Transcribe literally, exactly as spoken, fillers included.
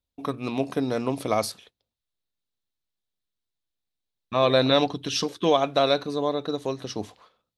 ممكن ممكن النوم في العسل. اه، لان انا ما كنتش شفته وعدى عليا كذا مره كده فقلت اشوفه.